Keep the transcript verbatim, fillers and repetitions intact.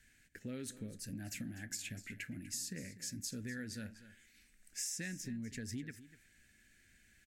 Close quotes, and that's from Acts chapter twenty-six. And so there is a sense in which, as he def-